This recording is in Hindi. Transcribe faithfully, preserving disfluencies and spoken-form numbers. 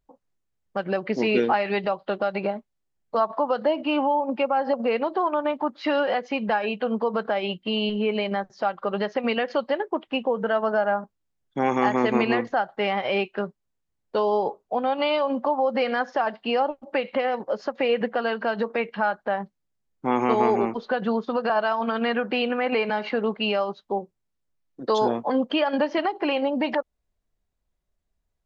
मतलब किसी ओके। आयुर्वेद डॉक्टर का दिखाया। तो आपको पता है कि वो उनके पास जब गए ना, तो उन्होंने कुछ ऐसी डाइट उनको बताई कि ये लेना स्टार्ट करो, जैसे मिलेट्स होते हैं ना, कुटकी कोदरा वगैरह, हाँ हाँ हाँ ऐसे हाँ हाँ। मिलेट्स आते हैं एक। तो उन्होंने उनको वो देना स्टार्ट किया, और पेठे, सफेद कलर का जो पेठा आता है, हाँ हाँ हाँ तो हाँ। उसका जूस वगैरह उन्होंने रूटीन में लेना शुरू किया उसको। तो अच्छा। उनकी अंदर से ना क्लीनिंग भी